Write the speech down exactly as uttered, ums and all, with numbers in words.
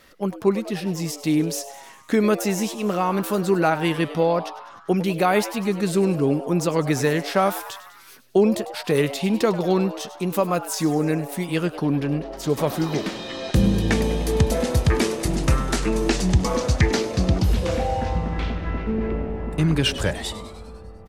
und politischen Systems kümmert sie sich im Rahmen von Solari Report um die geistige Gesundung unserer Gesellschaft und stellt Hintergrundinformationen für ihre Kunden zur Verfügung. Im Gespräch.